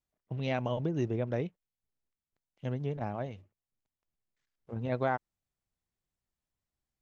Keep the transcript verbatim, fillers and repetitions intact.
Ông nghe mà không biết gì về game đấy. Game đấy như thế nào ấy? Rồi nghe qua.